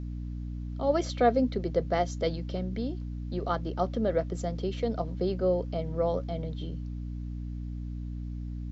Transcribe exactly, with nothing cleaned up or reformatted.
Always striving to be the best that you can be, you are the ultimate representation of Virgo and raw energy.